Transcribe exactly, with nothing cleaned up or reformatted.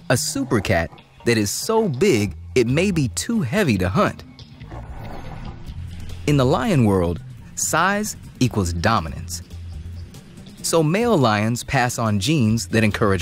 a super cat that is so big it may be too heavy to hunt. In the lion world, size equals dominance. So male lions pass on genes that encourage